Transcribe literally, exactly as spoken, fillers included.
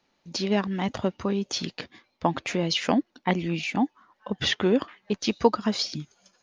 Divers maîtres poétiques: ponctuation, allusion, obscure et typographie.